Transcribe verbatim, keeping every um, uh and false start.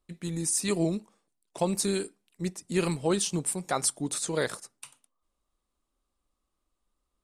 Sensibilisierung kommt sie mit ihrem Heuschnupfen ganz gut zurecht.